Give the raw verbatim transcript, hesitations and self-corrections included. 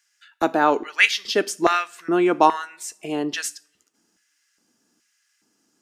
about relationships, love, familial bonds, and just